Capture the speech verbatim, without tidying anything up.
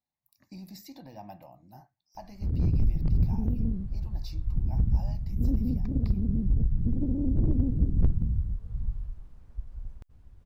Il vestito della Madonna ha delle pieghe verticali ed una cintura all'altezza dei fianchi.